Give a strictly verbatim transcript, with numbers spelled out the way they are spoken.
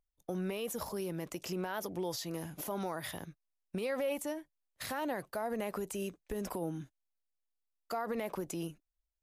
om mee te groeien met de klimaatoplossingen van morgen. Meer weten? Ga naar carbon equity punt com. Carbon Equity.